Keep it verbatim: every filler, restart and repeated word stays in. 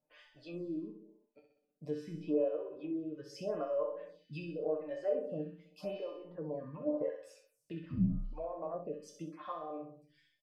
you, the C T O, you, the C M O, you, the organization, can go into more markets. Because more markets become